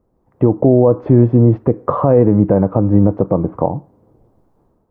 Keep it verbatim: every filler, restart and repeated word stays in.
旅行は中止にして帰るみたいな感じになっちゃったんですか？